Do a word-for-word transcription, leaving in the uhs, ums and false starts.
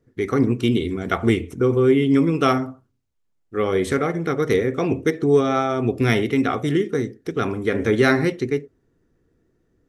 để có những kỷ niệm đặc biệt đối với nhóm chúng ta. Rồi sau đó chúng ta có thể có một cái tour một ngày trên đảo Phillip, tức là mình dành thời gian hết trên cái